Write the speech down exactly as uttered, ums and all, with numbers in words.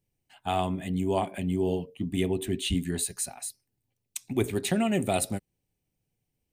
um, and you are, and you will be able to achieve your success. With return on investment,